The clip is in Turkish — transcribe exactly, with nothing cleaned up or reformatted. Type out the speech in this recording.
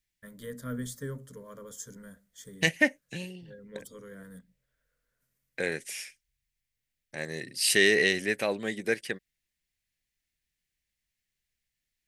Yani G T A beşte yoktur o araba sürme şeyi. e, motoru yani. Evet. Yani şeye ehliyet almaya giderken